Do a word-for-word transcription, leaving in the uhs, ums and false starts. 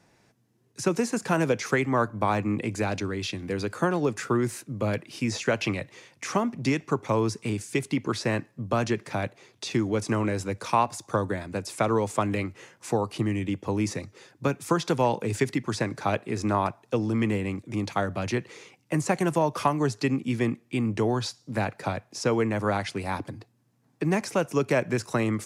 So this is kind of a trademark Biden exaggeration. There's a kernel of truth, but he's stretching it. Trump did propose a fifty percent budget cut to what's known as the COPS program. That's federal funding for community policing. But first of all, a fifty percent cut is not eliminating the entire budget. And second of all, Congress didn't even endorse that cut, so it never actually happened. Next, let's look at this claim